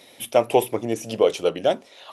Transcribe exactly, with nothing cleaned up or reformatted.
üstten tost makinesi gibi açılabilen